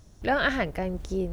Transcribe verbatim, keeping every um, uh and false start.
เรื่องอาหารการกิน